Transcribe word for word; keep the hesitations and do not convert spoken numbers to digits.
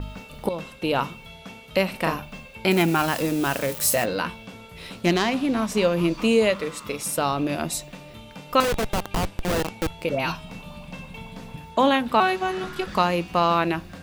kohtia ehkä enemmällä ymmärryksellä. Ja näihin asioihin tietysti saa myös kaivata apua ja tukea. Olen kaivannut ja kaipaan